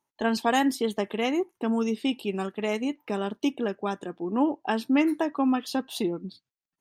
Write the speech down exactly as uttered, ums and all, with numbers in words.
Transferències de crèdit que modifiquin el crèdit que l'article quatre punt u esmenta com a excepcions.